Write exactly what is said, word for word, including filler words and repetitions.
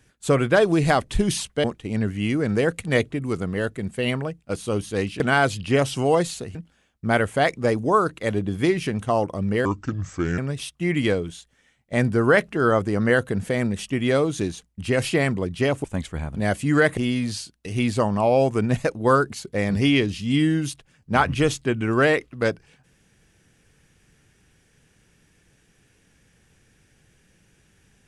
So today we have two special to interview, and they're connected with American Family Association. Recognize Jeff's voice. Matter of fact, they work at a division called American Family Studios. And the director of the American Family Studios is Jeff Chambly. Jeff, thanks for having me. Now, if you reckon he's he's on all the networks, and he is used not just to direct, but